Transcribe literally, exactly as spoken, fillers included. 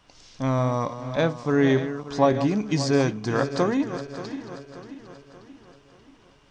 Uh, every plugin is a directory.